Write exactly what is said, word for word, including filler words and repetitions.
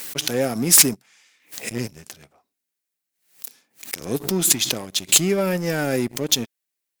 što ja mislim, e, ne treba. Kad otpustiš ta očekivanja i počneš